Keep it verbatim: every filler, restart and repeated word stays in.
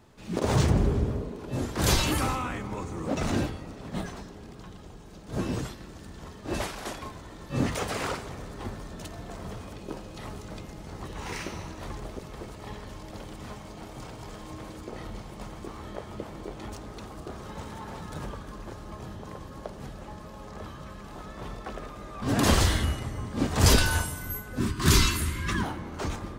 Die, mother of